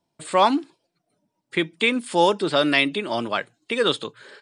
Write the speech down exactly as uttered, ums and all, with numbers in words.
From fifteen four two thousand nineteen onward. ठीक है दोस्तों,